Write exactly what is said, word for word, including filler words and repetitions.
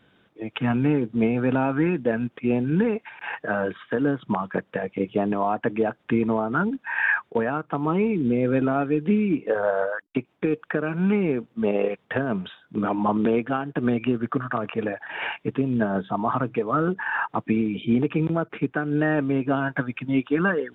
ඒ කියන්නේ මේ වෙලාවේ දැන් තියෙන්නේ සෙලර්ස් මාකට් එක. ඒ කියන්නේ ඔයාට ගයක් තියෙනවා නම් ඔයා තමයි මේ වෙලාවේදී ඩික්ටේට් කරන්නේ මේ ටර්ම්ස්. මම මේ ගානට මේකේ විකුණනවා කියලා. ඉතින් සමහර ගෙවල් අපි හීනකින්වත් හිතන්නේ මේ ගානට විකිනේ කියලා.